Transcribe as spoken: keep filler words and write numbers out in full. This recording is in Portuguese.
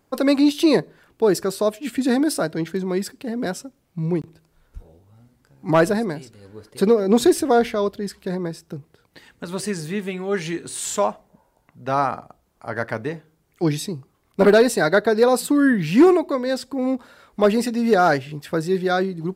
Mas também que a gente tinha. Pô, isca soft é difícil de arremessar. Então a gente fez uma isca que arremessa muito. Porra, cara, mais arremessa. Você não, não sei se você vai achar outra isca que arremesse tanto. Mas vocês vivem hoje só da H K D? Hoje sim. Na verdade, assim, a H K D ela surgiu no começo com uma agência de viagem. A gente fazia viagem de grupo